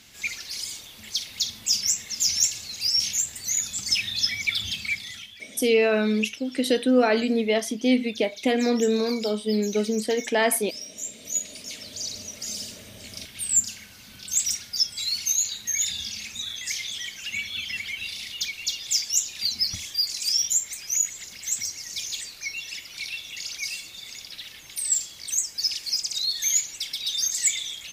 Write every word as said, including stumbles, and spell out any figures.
C'est, euh, je trouve que surtout à l'université, vu qu'il y a tellement de monde dans une, dans une seule classe, et